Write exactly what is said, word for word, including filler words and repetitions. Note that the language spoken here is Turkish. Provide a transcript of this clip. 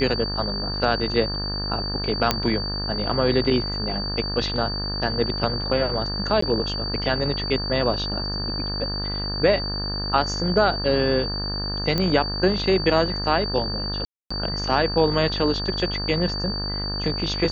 göre de tanımla. Sadece okey ben buyum. Hani ama öyle değilsin yani. Tek başına kendine bir tanım koyamazsın. Kaybolursun orada. Kendini tüketmeye başlarsın gibi gibi. Ve aslında e, senin yaptığın şey birazcık sahip olmaya çalışmak. Yani sahip olmaya çalıştıkça tükenirsin. Çünkü hiçbir